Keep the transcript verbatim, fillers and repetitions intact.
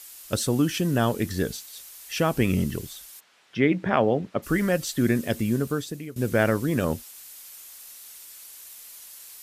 A solution now exists. Shopping Angels. Jade Powell, a pre-med student at the University of Nevada, Reno,